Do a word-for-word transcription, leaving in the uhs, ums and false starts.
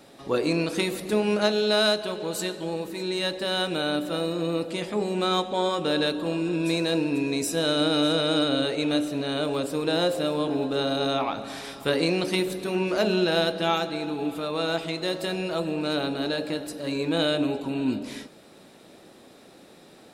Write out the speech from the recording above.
وإن خفتم ألا تقسطوا في اليتامى فانكحوا ما طاب لكم من النساء مثنى وثلاث ورباع فإن خفتم ألا تعدلوا فواحدة أو ما ملكت أيمانكم